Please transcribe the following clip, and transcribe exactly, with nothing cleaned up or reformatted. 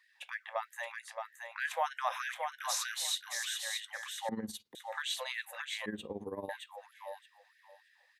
perspective on things. On things. I just wanted to know how you want to assess your series and your performance personally and for years overall.